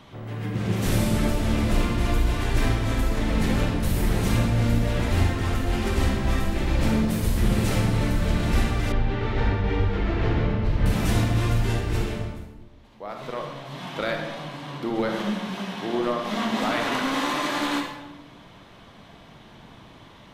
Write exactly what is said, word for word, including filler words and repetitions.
quattro, tre, due, uno, vai!